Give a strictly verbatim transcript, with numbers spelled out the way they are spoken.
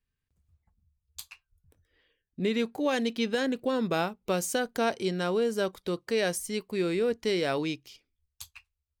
Nilikuwa nikidhani kwamba Pasaka inaweza kutokea siku yoyote ya wiki.